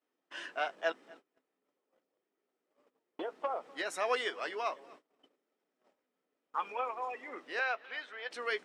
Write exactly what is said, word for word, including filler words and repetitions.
Uh, yes, sir. Yes, how are you? Are you well? I'm well, how are you? Yeah, please reiterate